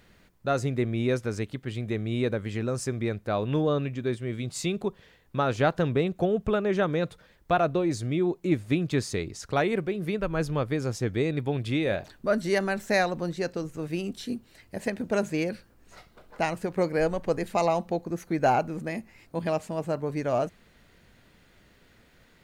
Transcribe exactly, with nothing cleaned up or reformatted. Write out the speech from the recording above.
das endemias, das equipes de endemia, da vigilância ambiental no ano de dois mil e vinte e cinco, mas já também com o planejamento para dois mil e vinte e seis. Clair, bem-vinda mais uma vez à C B N, bom dia. Bom dia, Marcelo, bom dia a todos os ouvintes. É sempre um prazer estar no seu programa, poder falar um pouco dos cuidados, né, com relação às arboviroses.